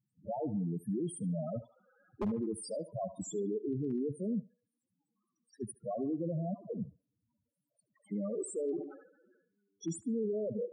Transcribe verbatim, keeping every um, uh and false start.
thousand years from now, the negative self-talk disorder is a real thing. It's probably going to happen. You know, so just be aware of it.